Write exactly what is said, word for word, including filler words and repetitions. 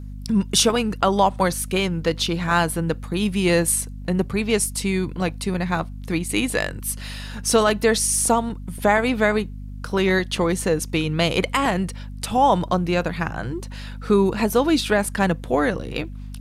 showing a lot more skin that she has in the previous in the previous two like two and a half three seasons. So like there's some very very clear choices being made. And Tom, on the other hand, who has always dressed kind of poorly,